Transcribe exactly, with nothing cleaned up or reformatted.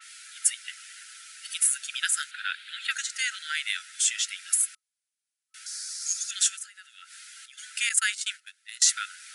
について、引き続き皆さんからよんひゃくじ程度のアイデアを募集しています。応募の詳細などは日本経済新聞電子版